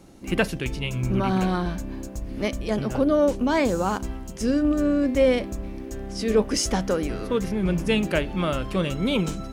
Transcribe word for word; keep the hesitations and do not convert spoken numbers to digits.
下手するといちねんぶりぐらい、まあね、あのこの前は Zoom で収録したという。そうですね、前回、まあ、去年に